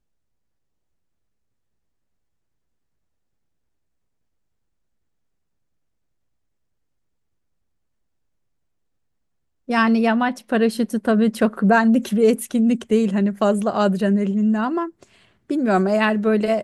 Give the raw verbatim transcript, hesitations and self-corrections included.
Yani yamaç paraşütü tabii çok benlik bir etkinlik değil. Hani fazla adrenalinli ama bilmiyorum, eğer böyle